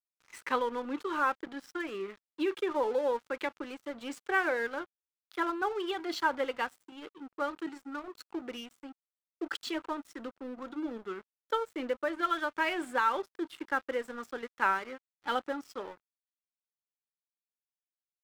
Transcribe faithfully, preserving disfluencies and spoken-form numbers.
Escalonou muito rápido isso aí. E o que rolou foi que a polícia disse pra Erla que ela não ia deixar a delegacia enquanto eles não descobrissem o que tinha acontecido com o Gudmundur. Então, assim, depois dela já estar exausta de ficar presa na solitária, ela pensou: